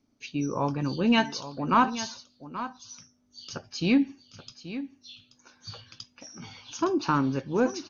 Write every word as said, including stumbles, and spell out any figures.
if you are going to wing it or not. Or not. It's up to you. It's up to you. Okay. Sometimes it works